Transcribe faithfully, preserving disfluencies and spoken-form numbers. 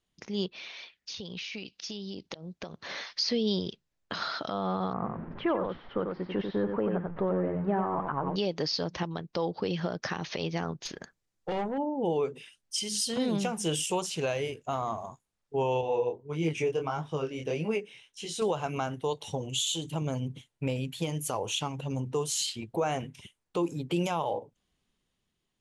力、情绪、记忆等等，所以。呃，据我所知，就是会很多人要熬夜的时候，他们都会喝咖啡这样子。哦，其实你这嗯样子说起来啊，我我也觉得蛮合理的，因为其实我还蛮多同事，他们每一天早上他们都习惯，都一定要